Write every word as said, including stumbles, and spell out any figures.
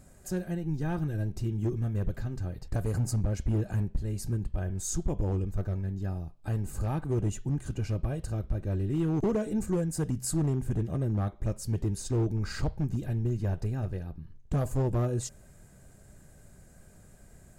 Seit einigen Jahren erlangt Team U immer mehr Bekanntheit. Da wären zum Beispiel ein Placement beim Super Bowl im vergangenen Jahr, ein fragwürdig unkritischer Beitrag bei Galileo oder Influencer, die zunehmend für den Online-Marktplatz mit dem Slogan "Shoppen wie ein Milliardär" werben. Davor war es